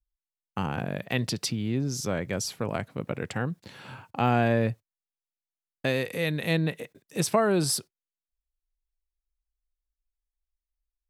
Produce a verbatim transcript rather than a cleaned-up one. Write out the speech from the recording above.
uh, entities, I guess, for lack of a better term. Uh, and and as far as